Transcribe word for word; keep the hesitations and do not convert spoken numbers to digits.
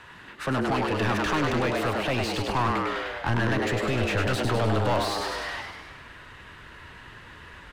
For an appointment to have time to wait for a place to park, an electric wheelchair doesn't go on the bus.